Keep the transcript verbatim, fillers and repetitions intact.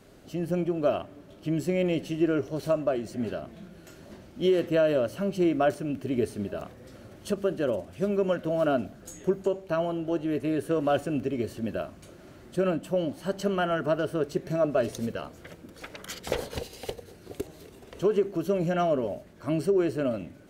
진성준과 김승현의 지지를 호소한 바 있습니다. 이에 대하여 상세히 말씀드리겠습니다. 첫 번째로 현금을 동원한 불법 당원 모집에 대해서 말씀드리겠습니다. 저는 총 사천만 원을 받아서 집행한 바 있습니다. 조직 구성 현황으로 강서구에서는